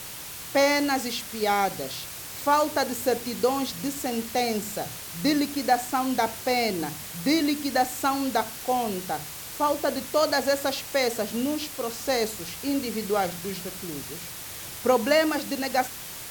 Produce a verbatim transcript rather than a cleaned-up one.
penas expiadas, falta de certidões de sentença, de liquidação da pena, de liquidação da conta, falta de todas essas peças nos processos individuais dos reclusos, problemas de negação